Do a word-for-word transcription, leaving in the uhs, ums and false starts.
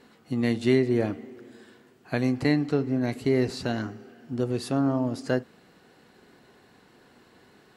In Nigeria, all'interno di una chiesa dove sono stati